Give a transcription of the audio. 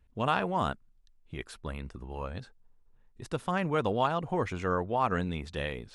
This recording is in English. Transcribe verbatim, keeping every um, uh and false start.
"What I want," he explained to the boys, "is to find where the wild horses are watering these days.